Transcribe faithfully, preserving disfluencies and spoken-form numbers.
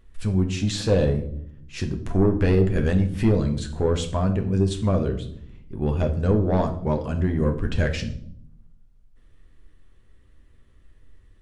To which you say, should the poor babe have any feelings correspondent with its mother's, it will have no want while under your protection.